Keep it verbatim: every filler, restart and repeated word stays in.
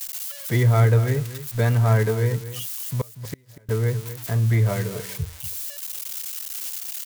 P Hardaway, Ben Hardaway, Bugsy Hardaway, and B Hardaway.